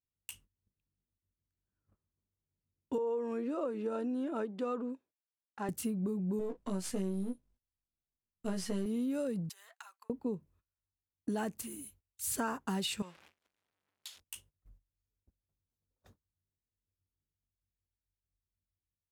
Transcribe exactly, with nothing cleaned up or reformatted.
Oòrùn yóò yọ ní Ọjọ́rú àti gbogbo ọ̀sẹ̀ yìí. Ọ̀sẹ̀ yìí yóò jẹ́ àkókò láti sá aṣọ.